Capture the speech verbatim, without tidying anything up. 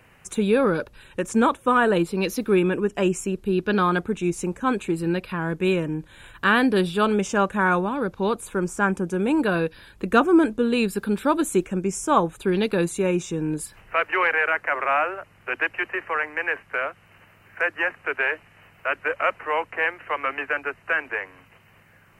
to Europe, it's not violating its agreement with A C P banana-producing countries in the Caribbean. And as Jean-Michel Carawa reports from Santo Domingo, the government believes the controversy can be solved through negotiations. Fabio Herrera Cabral, the Deputy Foreign Minister, said yesterday that the uproar came from a misunderstanding.